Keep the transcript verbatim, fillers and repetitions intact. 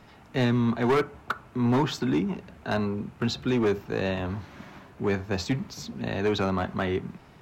Um, I work mostly and principally with um, with uh, students. Uh, those are my, my